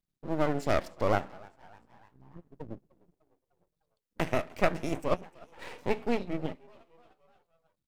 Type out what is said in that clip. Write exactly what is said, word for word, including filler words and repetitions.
una lucertola, capito? E quindi